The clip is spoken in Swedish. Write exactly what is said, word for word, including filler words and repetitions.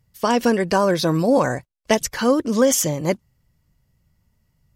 five hundred dollars or more. That's code LISTEN at